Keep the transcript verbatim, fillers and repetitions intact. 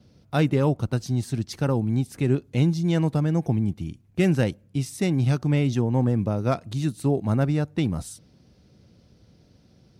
アイデアを形にする力を身につけるエンジニアのためのコミュニティ。現在せんにひゃくめい以上のメンバーが技術を学び合っています。